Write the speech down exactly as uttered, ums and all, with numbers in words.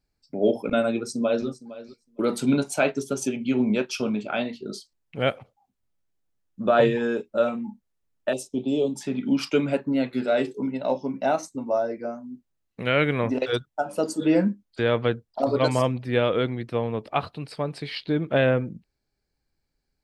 Bruch in einer gewissen Weise. Oder zumindest zeigt es, dass die Regierung jetzt schon nicht einig ist. Ja. Weil ähm, S P D und C D U-Stimmen hätten ja gereicht, um ihn auch im ersten Wahlgang ja, genau. direkt der, Kanzler zu wählen. Ja, weil zusammen haben die ja irgendwie dreihundertachtundzwanzig Stimmen, ähm,